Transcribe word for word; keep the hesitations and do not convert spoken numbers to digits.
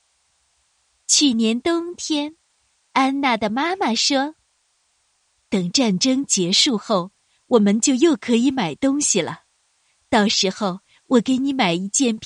去年冬天，安娜的妈妈说，等战争结束后，我们就又可以买东西了。到时候我给你买一件